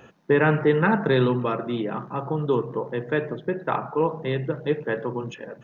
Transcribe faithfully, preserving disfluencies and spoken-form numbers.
Per Antennatre Lombardia ha condotto Effetto Spettacolo ed Effetto Concerto.